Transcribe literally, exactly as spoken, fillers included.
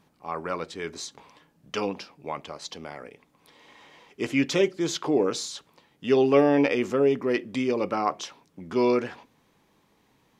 our relatives don't want us to marry. If you take this course, you'll learn a very great deal about good